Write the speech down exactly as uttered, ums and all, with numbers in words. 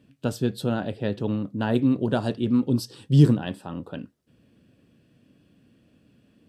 dass wir zu einer Erkältung neigen oder halt eben uns Viren einfangen können.